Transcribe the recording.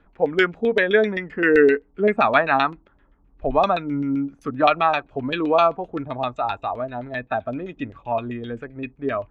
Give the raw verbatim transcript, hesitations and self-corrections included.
ผมลืมพูดไปเรื่องนึงคือเรื่องสระว่ายน้ำผมว่ามันสุดยอดมากผมไม่รู้ว่าพวกคุณทำความสะอาดสระว่ายน้ำไงแต่มันไม่มีกลิ่นคลอรีนเลยสักนิดเดียว